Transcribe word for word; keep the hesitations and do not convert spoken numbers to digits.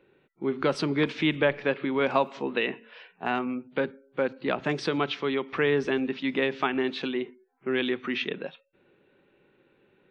we've got some good feedback that we were helpful there. Um, but, but yeah, thanks so much for your prayers, and if you gave financially, we really appreciate that.